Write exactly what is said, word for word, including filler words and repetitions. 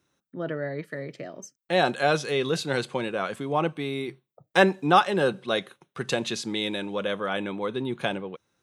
literary fairy tales. And as a listener has pointed out, if we want to be, and not in a like pretentious, mean and whatever, I know more than you kind of a way,